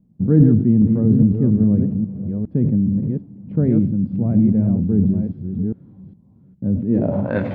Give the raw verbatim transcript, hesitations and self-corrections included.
bridges being frozen, kids were like, you know, taking trays and sliding down the bridges. As, yeah.